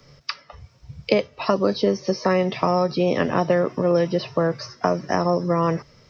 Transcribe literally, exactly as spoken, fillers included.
It publishes the Scientology and other religious works of L. Ron